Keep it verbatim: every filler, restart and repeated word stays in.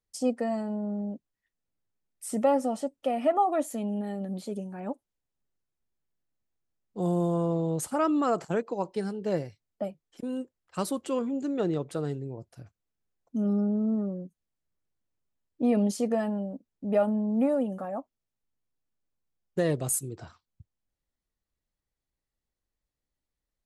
음식은 집에서 쉽게 해 먹을 수 있는 음식인가요? 어, 사람마다 다를 것 같긴 한데, 네. 힘, 다소 좀 힘든 면이 없잖아 있는 것 같아요. 음, 이 음식은 면류인가요? 네, 맞습니다.